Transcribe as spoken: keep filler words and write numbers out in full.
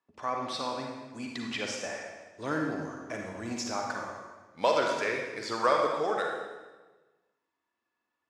Problem solving, we do just that. Learn more at marines dot com. Mother's Day is around the corner.